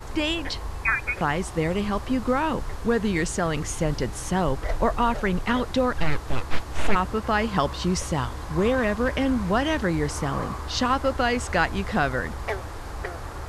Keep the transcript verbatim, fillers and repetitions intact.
stage. Supplies there to help you grow. Whether you're selling scented soap or offering outdoor outfits, Shopify helps you sell. Wherever and whatever you're selling, Shopify's got you covered.